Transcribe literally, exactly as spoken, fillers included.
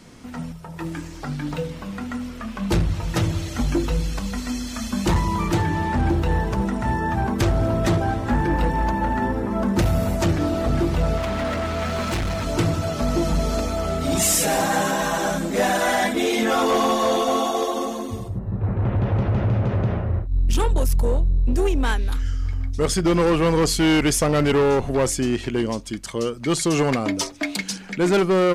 Merci de nous rejoindre sur Isanganiro. Voici les grands titres de ce journal. Les éleveurs